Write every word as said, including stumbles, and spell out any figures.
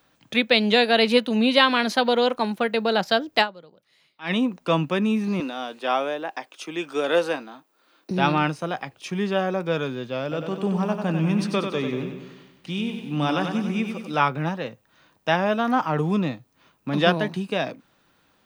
Trip enjoy करायची आहे तुम्ही ज्या माणसाबरोबर कम्फर्टेबल असाल त्याबरोबर. आणि कंपनीजनी ना ज्या वेळेला ऍक्च्युली गरज आहे ना त्या हम्म. माणसाला ऍक्च्युली ज्यावेळेला गरज आहे ज्यावेळेला तो तुम्हाला कन्व्हिन्स करता येईल की मला ही लीव्ह लागणार आहे त्यावेळेला ना अडवू नये. म्हणजे आता हो ठीक आहे